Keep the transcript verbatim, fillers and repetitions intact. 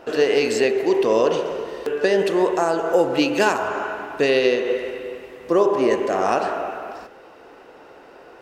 de executori pentru a-l obliga pe proprietar